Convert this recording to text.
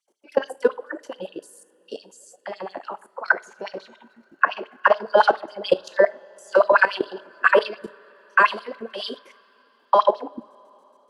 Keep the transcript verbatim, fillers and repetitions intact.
because the water is, is uh, of course, I, I love the nature, so I, I, I make all